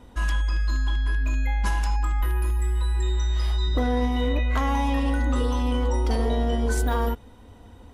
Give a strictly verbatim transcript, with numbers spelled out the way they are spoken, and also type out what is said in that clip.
What I need does not